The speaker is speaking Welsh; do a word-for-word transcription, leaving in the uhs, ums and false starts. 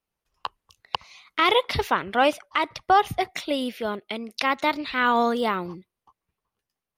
Ar y cyfan roedd adborth y cleifion yn gadarnhaol iawn.